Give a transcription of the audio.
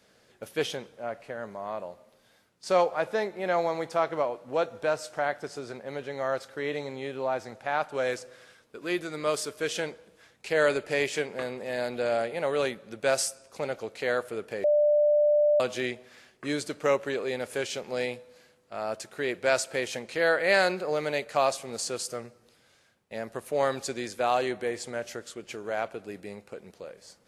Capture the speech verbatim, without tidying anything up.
efficient uh, care model. So I think, you know, when we talk about what best practices in imaging are, it's creating and utilizing pathways that lead to the most efficient care of the patient and, and uh, you know, really the best clinical care for the patient. Technology used appropriately and efficiently uh, to create best patient care and eliminate costs from the system and perform to these value-based metrics which are rapidly being put in place.